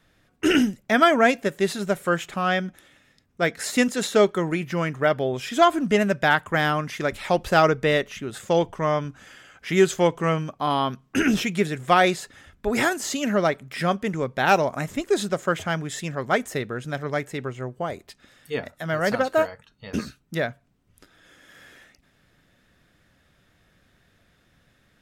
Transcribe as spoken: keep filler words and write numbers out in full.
Am I right that this is the first time, like, since Ahsoka rejoined Rebels, she's often been in the background. She, like, helps out a bit. She was Fulcrum. She is Fulcrum. Um, she gives advice. But we haven't seen her, like, jump into a battle. And I think this is the first time we've seen her lightsabers and that her lightsabers are white. Yeah. Am I right about that? Correct. Yes. Yeah.